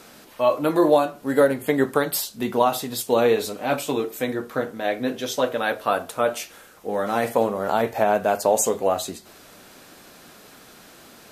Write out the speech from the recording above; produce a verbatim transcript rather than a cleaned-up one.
Uh, number one, regarding fingerprints, the glossy display is an absolute fingerprint magnet, just like an iPod Touch or an iPhone or an iPad. That's also glossy.